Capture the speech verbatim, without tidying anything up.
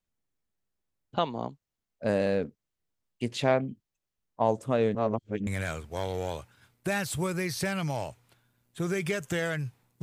Tamam. Ee, geçen altı ay önce It out, Walla Walla. That's where they sent them all. So they get there and